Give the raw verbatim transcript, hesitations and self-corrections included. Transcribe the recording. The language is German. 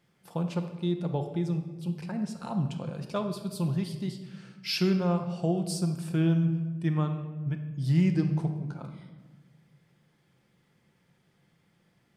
Freundschaft geht, aber auch B, so ein, so ein kleines Abenteuer. Ich glaube, es wird so ein richtig schöner, wholesome Film, den man mit jedem gucken kann.